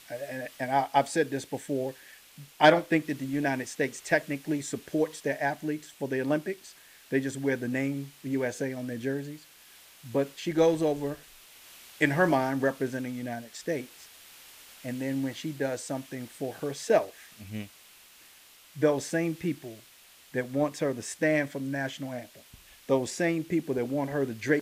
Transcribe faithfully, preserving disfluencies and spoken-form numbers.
and, and I, I've said this before, I don't think that the United States technically supports their athletes for the Olympics. They just wear the name U S A on their jerseys. But she goes over, in her mind, representing the United States. And then when she does something for herself, mm-hmm. those same people that wants her to stand for the national anthem, those same people that want her to drape